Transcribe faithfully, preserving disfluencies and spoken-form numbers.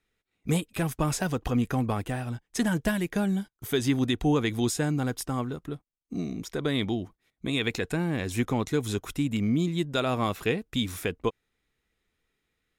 Mais quand vous pensez à votre premier compte bancaire, tu sais, dans le temps à l'école, là, vous faisiez vos dépôts avec vos scènes dans la petite enveloppe. Là. Hum, c'était bien beau. Mais avec le temps, ce vieux compte-là vous a coûté des milliers de dollars en frais, puis vous ne faites pas